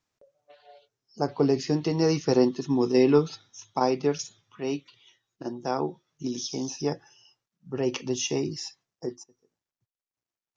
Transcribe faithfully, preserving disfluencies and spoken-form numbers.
La colección tiene diferentes modelos: Spider, Break, Landau, Diligencia, Break the Chase, etcétera.